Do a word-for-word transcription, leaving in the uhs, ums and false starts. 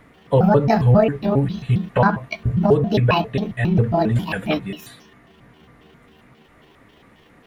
On the whole tour he topped both the batting and the bowling averages.